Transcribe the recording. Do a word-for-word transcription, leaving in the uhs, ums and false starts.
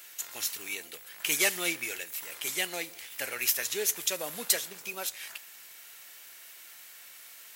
construyendo, que ya no hay violencia, que ya no hay terroristas. Yo he escuchado a muchas víctimas